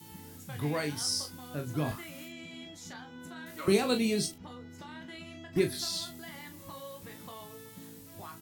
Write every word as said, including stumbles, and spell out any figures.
grace of God. The reality is gifts